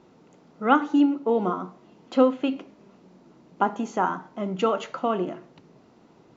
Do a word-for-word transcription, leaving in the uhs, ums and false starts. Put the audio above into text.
Rahim Omar Taufik Batisah and George Collyer